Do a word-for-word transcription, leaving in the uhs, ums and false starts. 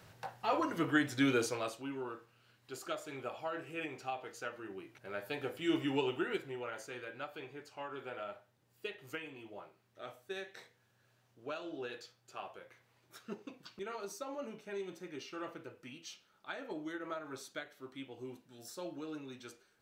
I wouldn't have agreed to do this unless we were discussing the hard-hitting topics every week. And I think a few of you will agree with me when I say that nothing hits harder than a thick, veiny one. A thick, well-lit topic. You know, as someone who can't even take his shirt off at the beach, I have a weird amount of respect for people who will so willingly just